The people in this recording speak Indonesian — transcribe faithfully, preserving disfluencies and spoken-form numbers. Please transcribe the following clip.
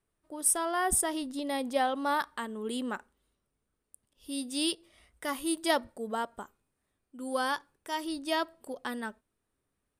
ku salah sahijina jalma anu lima. Hiji, kahijab ku bapa. Dua, kahijab ku anak.